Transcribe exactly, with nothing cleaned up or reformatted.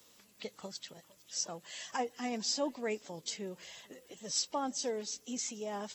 get close to it. So I, I am so grateful to the sponsors, E C F,